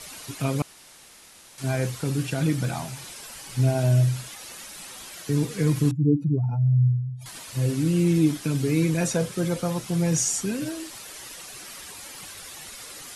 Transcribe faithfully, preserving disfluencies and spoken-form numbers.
estava na época do Charlie Brown. Na, eu, eu fui por outro lado. Aí também, nessa época eu já estava começando